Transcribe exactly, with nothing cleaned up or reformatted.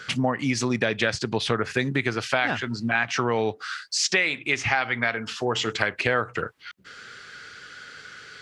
more easily digestible sort of thing, because a faction's yeah. natural state is having that enforcer type character.